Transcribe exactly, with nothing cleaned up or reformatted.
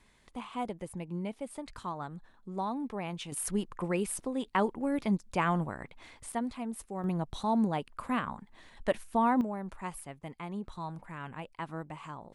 At the head of this magnificent column, long branches sweep gracefully outward and downward, sometimes forming a palm-like crown, but far more impressive than any palm crown I ever beheld.